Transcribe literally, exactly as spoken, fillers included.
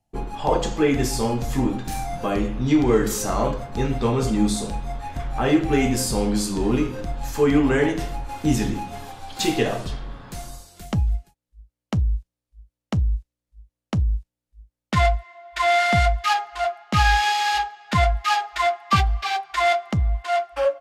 How to play the song Flute by New World Sound and Thomas Nilsson. I will play the song slowly for you learn it easily. Check it out.